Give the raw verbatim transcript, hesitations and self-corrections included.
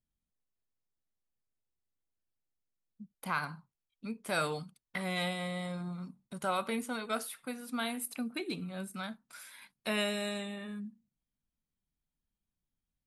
Tá. Então, é, eu tava pensando, eu gosto de coisas mais tranquilinhas, né? É,